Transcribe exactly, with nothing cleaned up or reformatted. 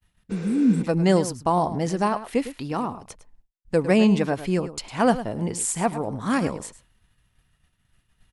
The mill's bomb is about fifty yards. The range of a field telephone is several miles.